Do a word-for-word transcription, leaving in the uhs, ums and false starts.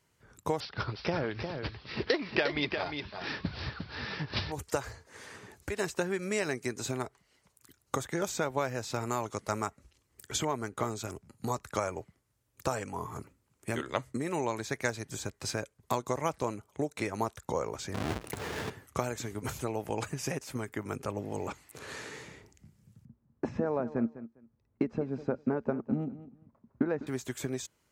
koskaan käynyt. Enkä mitään. mitään. Mutta pidän sitä hyvin mielenkiintoisena, koska jossain vaiheessahan alkoi tämä Suomen kansan matkailu Thaimaahan. Ja Kyllä. minulla oli se käsitys, että se alkoi raton lukijamatkoilla siinä kahdeksankymmentäluvulla ja seitsemänkymmentäluvulla. Sellaisen, itse asiassa näytän yleissivistykseni